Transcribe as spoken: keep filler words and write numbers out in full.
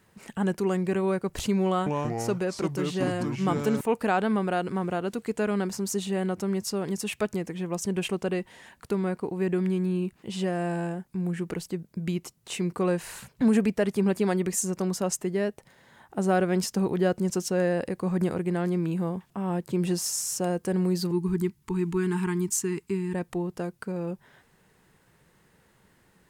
Anetu Langerovou jako přijmula sobě, sobě, protože, protože mám ten folk ráda, mám ráda, mám ráda tu kytaru, nemyslím si, že je na tom něco, něco špatně, takže vlastně došlo tady k tomu jako uvědomění, že můžu prostě být čímkoliv, můžu být tady tímhletím, ani bych se za to musela stydět a zároveň z toho udělat něco, co je jako hodně originálně mýho. A tím, že se ten můj zvuk hodně pohybuje na hranici i rapu, tak